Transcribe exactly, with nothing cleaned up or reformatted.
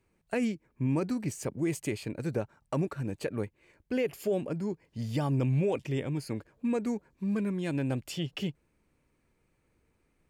ꯑꯩ ꯃꯗꯨꯒꯤ subway station ꯑꯗꯨꯗ ꯑꯃꯨꯛ ꯍꯟꯅ ꯆꯠꯂꯣꯏ꯫ ꯄ꯭ꯂꯦꯠꯐꯣꯔꯝ ꯑꯗꯨ ꯌꯥꯝꯅ ꯃꯣꯠꯂꯤ ꯑꯃꯁꯨꯡ ꯃꯗꯨ ꯃꯅꯝ ꯌꯥꯝꯅ ꯅꯝꯊꯤꯈꯤ꯫